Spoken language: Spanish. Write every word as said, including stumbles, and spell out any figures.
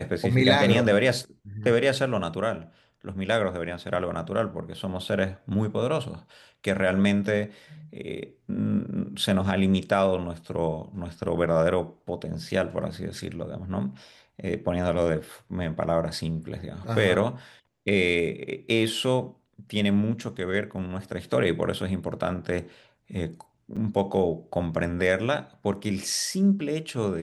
Un especifican, tenían, milagro. debería, Ujú. debería ser lo natural. Los milagros deberían ser algo natural porque somos seres muy poderosos, que realmente eh, mm, se nos ha limitado nuestro, nuestro verdadero potencial, por así decirlo, digamos, ¿no? Eh, poniéndolo de, en palabras simples, digamos. Ajá. Pero eh, eso tiene mucho que ver con nuestra historia y por eso es importante eh, un poco comprenderla, porque el simple hecho